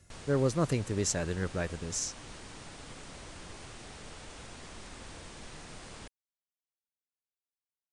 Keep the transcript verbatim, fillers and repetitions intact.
There was nothing to be said in reply to this.